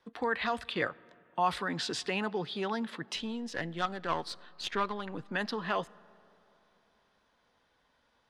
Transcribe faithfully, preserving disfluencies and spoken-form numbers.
Support healthcare, offering sustainable healing for teens and young adults struggling with mental health